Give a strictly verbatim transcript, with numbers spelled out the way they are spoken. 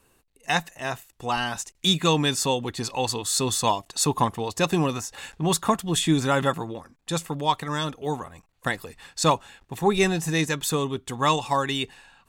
F F Blast Eco midsole, which is also so soft, so comfortable. It's definitely one of the, the most comfortable shoes that I've ever worn, just for walking around or running, frankly. So before we get into today's episode with Darrell Hardy,